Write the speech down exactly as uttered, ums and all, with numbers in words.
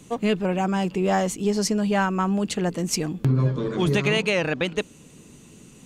en el programa de actividades, y eso sí nos llama mucho la atención. ¿Usted cree que de repente